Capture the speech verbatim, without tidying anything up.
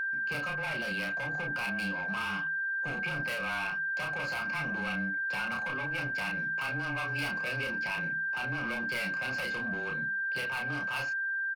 เกี่ยวกับรายละเอียดของโครงการนี้ออกมาหูเพียงแต่ว่าจะก่อสร้างทางด่วนจากนครหลวงเวียงจันทน์ผ่านเมืองวังเวียงแขวงเวียงจันทน์ผ่านเมืองลงแจ้งแขวงไสสมบูรณ์และผ่านเมืองพัส